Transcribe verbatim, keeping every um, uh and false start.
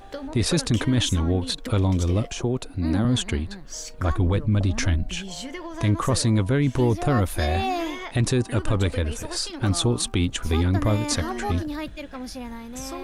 The Assistant Commissioner walked along a short and narrow street, like a wet muddy trench, then crossing a very broad thoroughfare, entered a public edifice and sought speech with a young private secretary.